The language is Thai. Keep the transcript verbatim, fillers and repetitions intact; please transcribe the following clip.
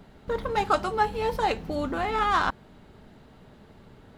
แล้วทำไมเขาต้องมาเฮี้ยใส่กูด้วยอ่ะ